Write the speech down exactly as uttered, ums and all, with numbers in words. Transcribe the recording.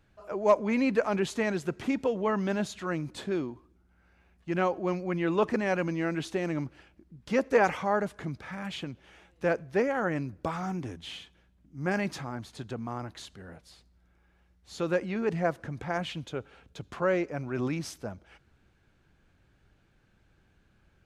What we need to understand is the people we're ministering to, you know, when, when you're looking at them and you're understanding them, get that heart of compassion that they are in bondage many times to demonic spirits, so that you would have compassion to, to pray and release them.